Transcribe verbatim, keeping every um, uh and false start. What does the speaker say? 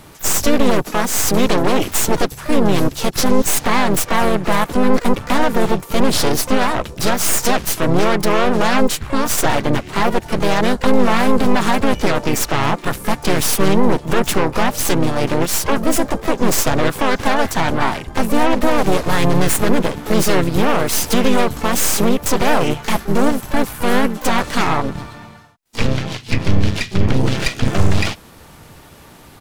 Studio Plus Suite awaits with a premium kitchen, spa-inspired bathroom, and elevated finishes throughout. Just steps from your door, lounge poolside in a private cabana, unlined in the hydrotherapy spa, perfect your swing with virtual golf simulators, or visit the fitness center for a Peloton ride. Availability at Langham is limited. Reserve your Studio Plus Suite today at live preferred dot com.